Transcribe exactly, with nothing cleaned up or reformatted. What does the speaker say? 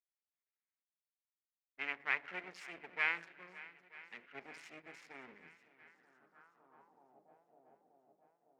And if I couldn't see the gospel, I couldn't see the sermon.